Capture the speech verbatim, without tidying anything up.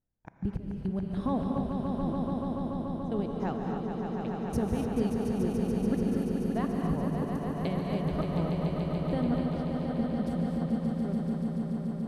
because he went home. So it helped. So basically, that and and them.